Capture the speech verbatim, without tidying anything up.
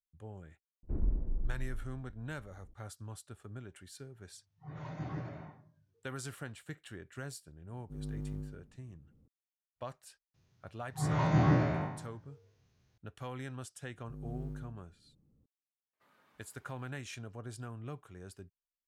boy, many of whom would never have passed muster for military service. There was a French victory at Dresden in August eighteen thirteen. But at Leipzig in October, Napoleon must take on all comers. It's the culmination of what is known locally as the